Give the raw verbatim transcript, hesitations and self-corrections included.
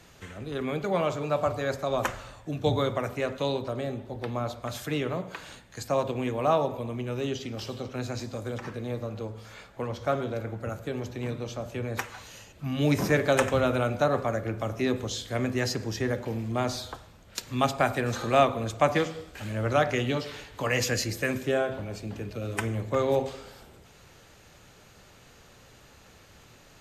Y el momento cuando la segunda parte ya estaba un poco, que parecía todo también un poco más, más frío, ¿no? Que estaba todo muy igualado, con dominio de ellos, y nosotros con esas situaciones que he tenido, tanto con los cambios de recuperación, hemos tenido dos acciones muy cerca de poder adelantarlo para que el partido pues realmente ya se pusiera con más, más para hacia nuestro lado, con espacios. También es verdad que ellos, con esa existencia, con ese intento de dominio en juego,